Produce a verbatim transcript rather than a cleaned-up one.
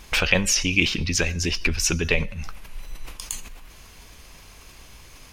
Konferenz hege ich in dieser Hinsicht gewisse Bedenken.